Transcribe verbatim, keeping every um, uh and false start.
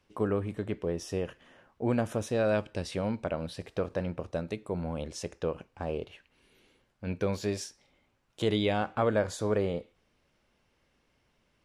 psicológico que puede ser una fase de adaptación para un sector tan importante como el sector aéreo. Entonces, quería hablar sobre